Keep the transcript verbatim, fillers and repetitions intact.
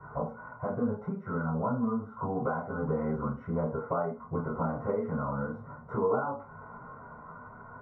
had been a teacher in a one-room school back in the days when she had to fight with the plantation owners to allow